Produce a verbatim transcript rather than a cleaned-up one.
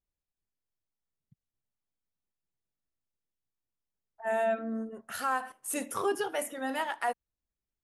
Euh, ah, c'est trop dur parce que ma mère